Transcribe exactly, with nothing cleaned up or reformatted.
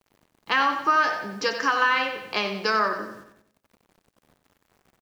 Alferd Jacalyn and Derl